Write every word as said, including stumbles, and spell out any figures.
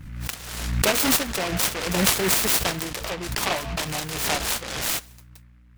Dozens of drugs were eventually suspended or recalled by manufacturers.